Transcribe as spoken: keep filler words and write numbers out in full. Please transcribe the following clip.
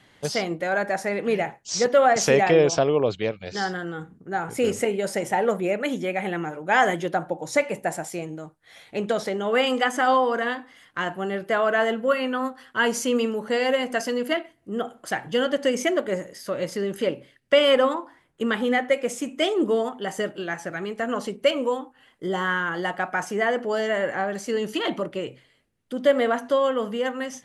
¿Ves? Sente, ahora te hace, mira, yo te voy a decir Sé que algo. salgo los No, viernes. no, no, no, sí, sí, yo sé, sales los viernes y llegas en la madrugada, yo tampoco sé qué estás haciendo. Entonces, no vengas ahora a ponerte ahora del bueno, ay, sí, mi mujer está siendo infiel. No, o sea, yo no te estoy diciendo que so- he sido infiel, pero imagínate que si tengo las, her- las herramientas, no, si tengo la, la capacidad de poder haber sido infiel, porque tú te me vas todos los viernes